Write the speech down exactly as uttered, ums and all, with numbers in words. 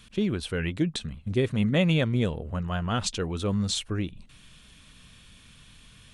She was very good to me, and gave me many a meal when my master was on the spree.